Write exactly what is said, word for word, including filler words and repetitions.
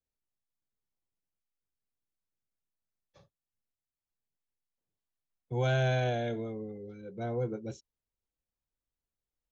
Ouais, ouais, ouais, ouais. Bah ouais, bah, bah,